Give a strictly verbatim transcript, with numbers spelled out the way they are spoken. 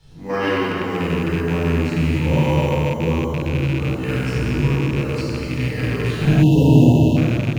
Morning, morning, morning,